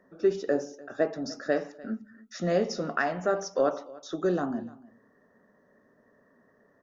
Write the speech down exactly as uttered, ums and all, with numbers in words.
ermöglicht es Rettungskräften, schnell zum Einsatzort zu gelangen.